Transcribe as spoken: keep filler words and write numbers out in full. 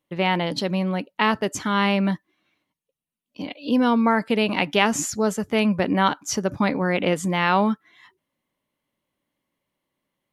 advantage. I mean, like at the time, you know, email marketing, I guess, was a thing, but not to the point where it is now.